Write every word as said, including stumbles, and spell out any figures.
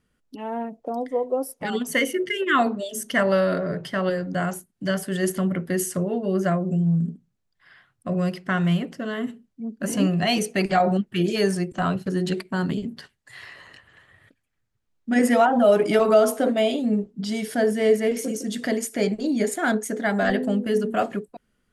Ah, então eu vou Eu gostar. não sei se tem alguns que ela, que ela dá, dá sugestão para pessoa usar algum, algum equipamento, né? Uhum. Assim, é isso, pegar algum peso e tal e fazer de equipamento. Mas eu adoro. E eu gosto também de fazer exercício de calistenia, sabe? Que você trabalha com o peso do Hum, próprio corpo.